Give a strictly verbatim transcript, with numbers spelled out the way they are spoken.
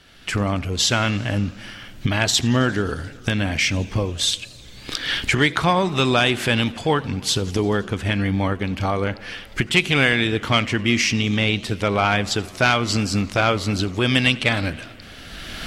Toronto Sun, and Mass Murderer, The National Post. To recall the life and importance of the work of Henry Morgentaler, particularly the contribution he made to the lives of thousands and thousands of women in Canada,